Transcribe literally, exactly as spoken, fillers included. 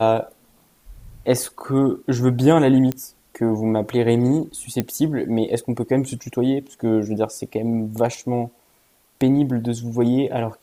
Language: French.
Euh, est-ce que je veux bien à la limite que vous m'appelez Rémi, susceptible, mais est-ce qu'on peut quand même se tutoyer? Parce que je veux dire, c'est quand même vachement pénible de se vous voyer alors